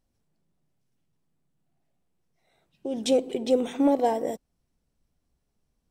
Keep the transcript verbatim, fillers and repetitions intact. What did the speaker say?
وتجي محمر هذا